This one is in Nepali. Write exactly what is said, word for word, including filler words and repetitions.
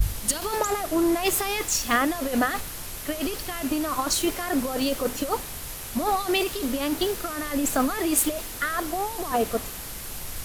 जब मलाई उन्नाइस सय छ्यानब्बे मा क्रेडिट कार्ड दिन अस्वीकार गरिएको थियो, म अमेरिकी ब्याङ्किङ प्रणालीसँग रिसले आगो भएको थियो।